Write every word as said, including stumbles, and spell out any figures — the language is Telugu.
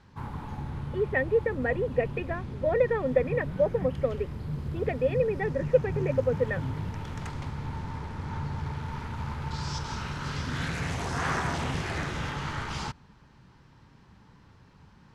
ఈ సంగీతం మరీ గట్టిగా గోలగా ఉందని నాకు కోపం వస్తోంది. ఇంకా దేని మీద దృష్టి పెట్టలేకపోతున్నా.